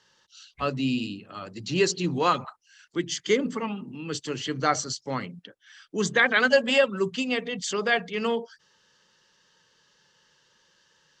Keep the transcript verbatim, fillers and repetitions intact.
uh, the, uh, the G S T work, which came from Mister Shivdas's point. Was that another way of looking at it so that, you know,